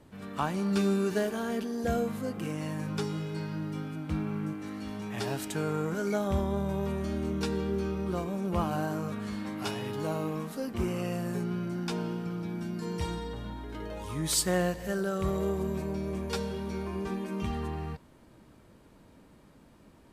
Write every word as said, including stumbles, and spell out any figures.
I knew that I'd love again after a long, long while. I'd love again. You said hello.